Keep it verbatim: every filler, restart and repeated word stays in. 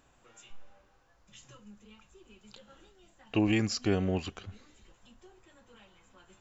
тувинская музыка